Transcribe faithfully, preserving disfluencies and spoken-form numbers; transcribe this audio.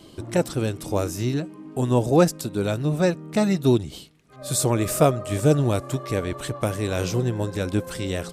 de quatre-vingt-trois îles au nord-ouest de la Nouvelle-Calédonie. Ce sont les femmes du Vanuatu qui avaient préparé la journée mondiale de prière